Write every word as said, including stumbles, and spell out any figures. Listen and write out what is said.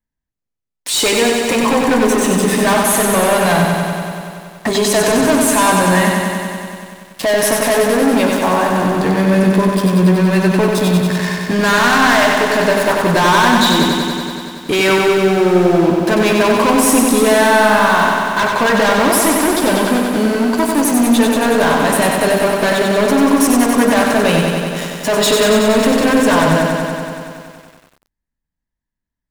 Chega, tem compromisso assim, de final de semana. A gente tá tão cansado, né? Que eu só quero dormir. Eu falo, ah, não, vou dormir mais um pouquinho, vou dormir mais um pouquinho. Na época da faculdade, eu também não conseguia acordar, não sei porquê, eu nunca, nunca fui assim muito de atrasar, mas na época da faculdade eu não estava conseguindo acordar também. Estava chegando muito atrasada.